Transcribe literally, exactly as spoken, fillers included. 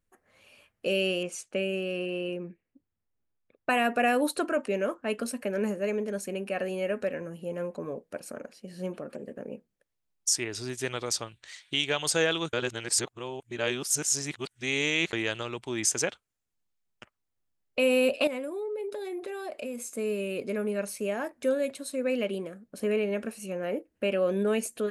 Este, para, para gusto propio, ¿no? Hay cosas que no necesariamente nos tienen que dar dinero, pero nos llenan como personas, y eso es importante también. Sí, eso sí tiene razón. Y digamos, hay algo que les en este pro, mira, y usted sí de que ya no lo pudiste hacer. Eh, en algún momento dentro este, de la universidad, yo de hecho soy bailarina, soy bailarina profesional, pero no estudio